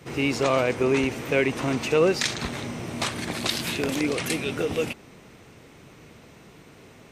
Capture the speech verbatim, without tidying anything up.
These are, I believe, thirty ton chillers. So let me go take a good look.